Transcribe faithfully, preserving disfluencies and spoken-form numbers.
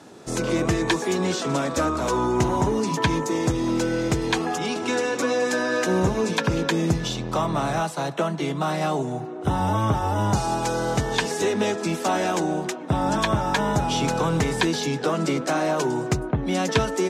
Ikebe go finish my data, oh Ikebe, Ikebe, oh Ikebe. She come my house, I done the Maya, oh. Ah, she say make we fire, oh. Ah, she come they say she done the tire, oh. Me I just dey